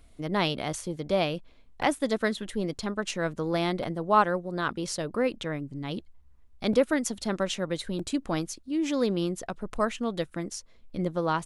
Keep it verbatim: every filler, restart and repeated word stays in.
the night as through the day, as the difference between the temperature of the land and the water will not be so great during the night, and difference of temperature between two points usually means a proportional difference in the velocity